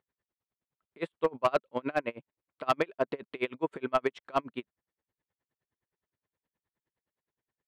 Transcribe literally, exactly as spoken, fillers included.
ਇਸ ਤੋਂ ਬਾਅਦ ਉਹਨਾਂ ਨੇ ਤਾਮਿਲ ਅਤੇ ਤੇਲਗੂ ਫਿਲਮਾਂ ਵਿੱਚ ਕੰਮ ਕੀਤਾ।